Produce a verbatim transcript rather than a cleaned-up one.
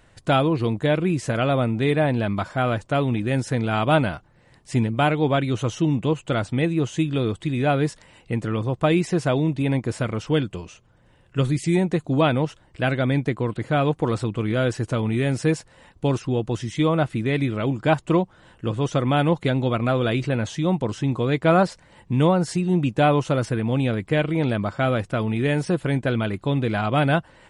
Estado, John Kerry izará la bandera en la embajada estadounidense en La Habana. Sin embargo, varios asuntos, tras medio siglo de hostilidades entre los dos países, aún tienen que ser resueltos. Los disidentes cubanos, largamente cortejados por las autoridades estadounidenses por su oposición a Fidel y Raúl Castro, los dos hermanos que han gobernado la isla-nación por cinco décadas, no han sido invitados a la ceremonia de Kerry en la embajada estadounidense frente al malecón de La Habana